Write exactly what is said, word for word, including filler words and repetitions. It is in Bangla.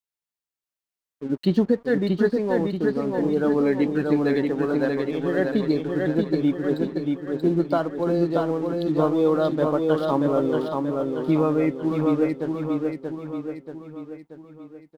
কিছু ক্ষেত্রে কিছু ডিপ্রেসিং ক্ষেত্রে অবশ্যই, ডিপ্রেসিং কারণ তুমি যেটা অবশ্যই, বললে কারণ তুমি যেটা ডিপ্রেসিং বললে লেগেছে বলে ডিপ্রেসিং দেখো লেগেছে বলে জিনিসটা দেখো ঠিকই, কিছু জিনিসটা ক্ষেত্রে ঠিকই, কিছু ডিপ্রেসিং। ক্ষেত্রে ডিপ্রেসিং। কিন্তু তারপরে কিন্তু যেমন তারপরে কিভাবে যেমন ওরা কিভাবে ব্যাপারটা ওরা সামলালো, ব্যাপারটা সামলালো, কিভাবে এই সামলালো, পুরো কিভাবে এই ডিজাস্টার পুরো disaster disaster disaster disaster disaster